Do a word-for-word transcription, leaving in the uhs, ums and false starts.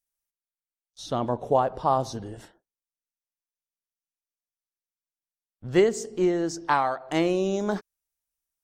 Some are quite positive. This is our aim